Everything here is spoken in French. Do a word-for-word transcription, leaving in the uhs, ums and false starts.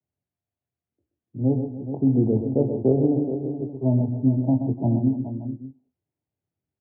neuf rue de la Chapelle, quatre-vingt-neuf mille cent soixante-dix